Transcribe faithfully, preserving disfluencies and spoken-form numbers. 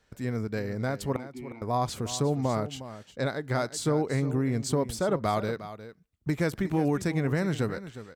at the end of the day. And that's what, that's what I lost for so much. And I got so angry and so upset about it because people were taking advantage of it.